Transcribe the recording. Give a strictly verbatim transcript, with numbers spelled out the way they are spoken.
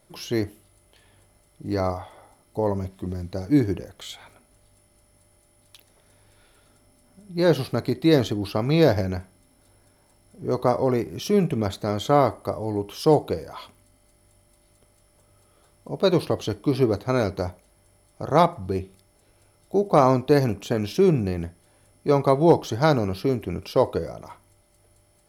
yksi ja kolmekymmentäyhdeksän. Jeesus näki tien sivussa miehen, joka oli syntymästään saakka ollut sokea. Opetuslapset kysyvät häneltä, Rabbi, kuka on tehnyt sen synnin, jonka vuoksi hän on syntynyt sokeana?